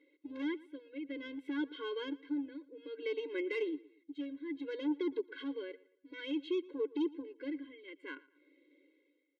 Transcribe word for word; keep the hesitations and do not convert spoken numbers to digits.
मुळात संवेदनांचा भावार्थ न उमगलेली मंडळी जेव्हा ज्वलंत दुःखावर मायेची खोटी फुंकर घालण्याचा